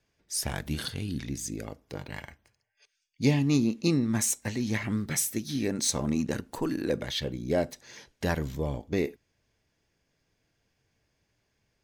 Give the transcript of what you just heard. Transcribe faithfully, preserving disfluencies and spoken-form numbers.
سعدی خیلی زیاد دارد. یعنی این مسئله همبستگی انسانی در کل بشریت در واقع